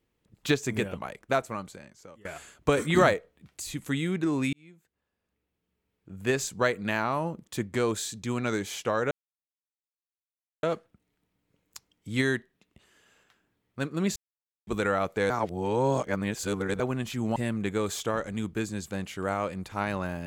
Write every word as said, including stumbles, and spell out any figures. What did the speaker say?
just to get yeah. the mic. That's what I'm saying. So, yeah. But you're right. To, for you to leave this right now to go do another startup, you're. Let, let me. People that are out there, whoa, why wouldn't you want him to go start a new business venture out in Thailand